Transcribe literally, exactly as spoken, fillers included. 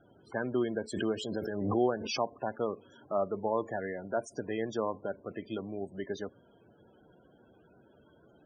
can do in that situation, that they can go and shop tackle uh, the ball carrier. And that's the danger of that particular move, because you're